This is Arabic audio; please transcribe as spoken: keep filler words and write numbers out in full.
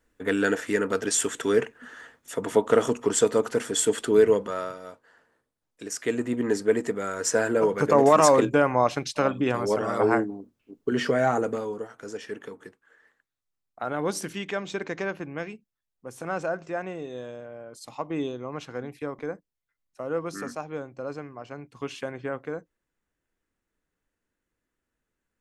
المجال اللي انا فيه انا بدرس سوفت وير، فبفكر اخد كورسات اكتر في السوفت وير، وابقى السكيل دي بالنسبه لي تبقى سهله، وابقى جامد في تطورها السكيل. قدام عشان تشتغل اه بيها مثلا اطورها، ولا حاجة. او كل شويه على بقى واروح كذا شركه وكده. انا بص في كام شركة كده في دماغي، بس انا سألت يعني آه، صحابي اللي هم شغالين فيها وكده، فقالوا لي بص يا مم. صاحبي انت لازم عشان تخش يعني فيها وكده